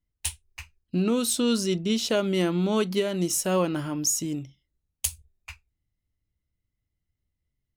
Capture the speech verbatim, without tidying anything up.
Nusu zidisha mia moja ni sawa na hamsini.